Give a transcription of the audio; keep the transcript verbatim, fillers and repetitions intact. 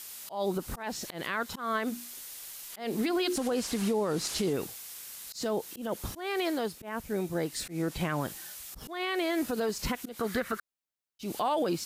all the press and our time. And really, it's a waste of yours, too. So, you know, plan in those bathroom breaks for your talent. Plan in for those technical difficulties you always